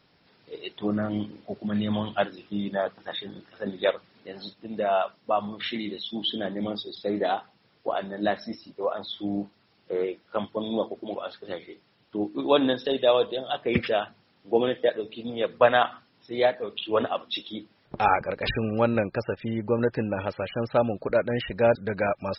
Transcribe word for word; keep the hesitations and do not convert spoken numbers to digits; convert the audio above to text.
tonan ko kuma neman arziki na kasashen kasar Nijar yanzu tunda ba mun shiri da su suna neman sosai da wa'annan lasisi da wa'ansu kamfanuwa ko kuma wa'ansu kasashe. To wannan saidawa da in aka yi ta gwamnati ya ɗauki niyyar bana sai ya ɗauki wani abu ciki. A ƙarƙashin wannan kasafi gwamnatin na hasashen samun kuɗaɗen shiga daga masu